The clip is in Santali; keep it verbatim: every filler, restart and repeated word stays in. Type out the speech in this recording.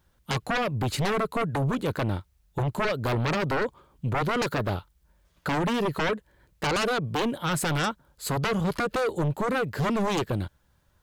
ᱟᱠᱚᱣᱟᱜ ᱵᱤᱪᱷᱱᱟᱹᱣ ᱨᱮᱠᱚ ᱰᱩᱵᱩᱡ ᱟᱠᱟᱱᱟ, ᱩᱱᱠᱩᱣᱟᱜ ᱜᱟᱞᱢᱟᱨᱟᱣ ᱫᱚ ᱵᱚᱫᱚᱞ ᱟᱠᱟᱫᱟ ᱾ ᱠᱟᱹᱣᱰᱤ ᱨᱮᱠᱚᱨᱰ ᱛᱟᱞᱟᱨᱮ ᱵᱤᱱᱼᱟᱸᱥ ᱟᱱᱟᱜ ᱥᱚᱫᱚᱨ ᱦᱚᱛᱮᱛᱮ ᱩᱱᱠᱩᱨᱮ ᱜᱷᱟᱹᱞ ᱦᱩᱭ ᱟᱠᱟᱱᱟ ᱾